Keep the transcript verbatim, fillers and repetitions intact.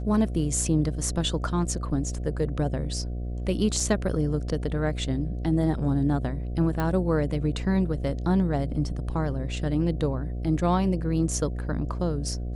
One of these seemed of a special consequence to the good brothers. They each separately looked at the direction, and then at one another, and without a word they returned with it unread into the parlor, shutting the door, and drawing the green silk curtain close.